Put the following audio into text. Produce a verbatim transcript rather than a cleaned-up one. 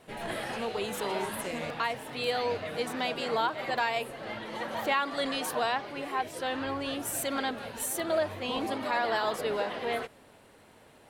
I'm a weasel too. I feel it's maybe luck that I found Lindy's work. We have so many similar, similar themes and parallels we work with.